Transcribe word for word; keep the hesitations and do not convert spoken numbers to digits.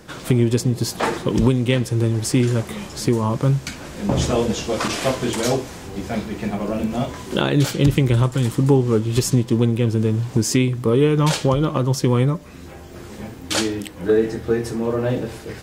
I think you just need to sort of win games and then you see like see what happens. And they're still in the Scottish Cup as well. Do you think they can have a run in that? Nah, anything, anything can happen in football, but you just need to win games and then we'll see. But yeah, no, why not? I don't see why not. Okay. Are you ready to play tomorrow night if, if